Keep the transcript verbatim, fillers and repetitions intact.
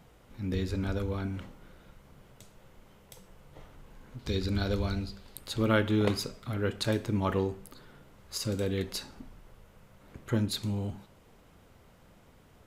and there's another one, there's another one. So what I do is I rotate the model so that it prints more